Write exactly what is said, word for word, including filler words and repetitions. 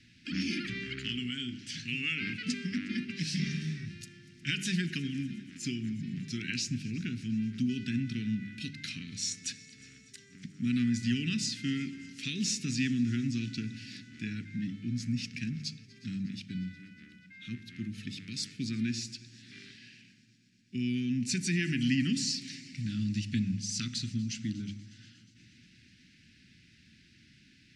Hallo Welt. Hallo Welt. Herzlich willkommen zum, zur ersten Folge vom Duodendron Podcast. Mein Name ist Jonas, für, falls das jemand hören sollte, der uns nicht kennt. Ich bin hauptberuflich Bassposaunist und sitze hier mit Linus. Genau, und ich bin Saxophonspieler.